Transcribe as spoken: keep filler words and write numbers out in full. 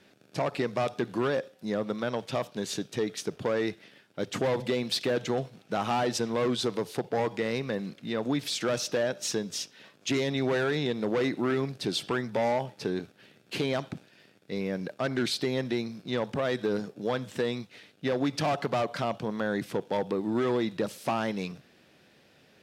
talking about the grit, you know, the mental toughness it takes to play a twelve-game schedule, the highs and lows of a football game. And, you know, we've stressed that since January in the weight room to spring ball to camp, and understanding, you know, probably the one thing, you know, we talk about complementary football, but really defining